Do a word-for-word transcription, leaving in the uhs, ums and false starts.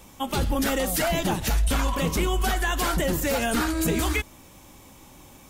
Não faz por merecer, que o pretinho faz acontecer. Sei o que